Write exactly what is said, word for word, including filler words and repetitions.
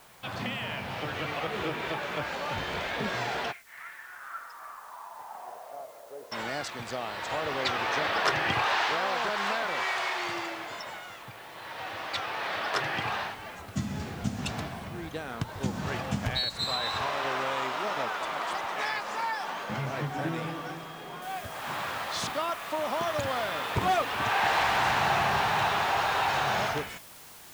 In Askin's eyes, Hardaway with a jumper. Well, it doesn't matter. Three down. Oh, great pass by Hardaway. What a touch by Penny. Scott for Hardaway. Whoa!